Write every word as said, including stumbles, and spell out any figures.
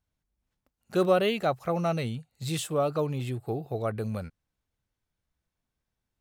गोबारै गाबख्रावनानै जिसुआ गावनि जिउखौ हगारदोंमोन।